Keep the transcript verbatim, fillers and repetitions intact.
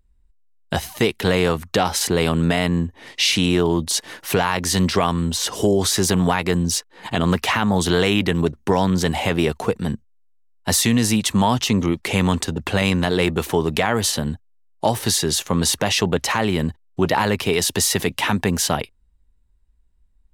A thick layer of dust lay on men, shields, flags and drums, horses and wagons, and on the camels laden with bronze and heavy equipment. As soon as each marching group came onto the plain that lay before the garrison, officers from a special battalion would allocate a specific camping site.